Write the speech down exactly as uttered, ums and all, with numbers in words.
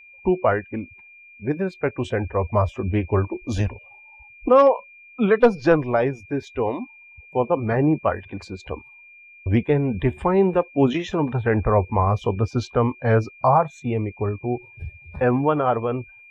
two particle with respect to center of mass should be equal to zero. Now, let us generalize this term for the many particle system. We can define the position of the center of mass of the system as R C M equal to M one R one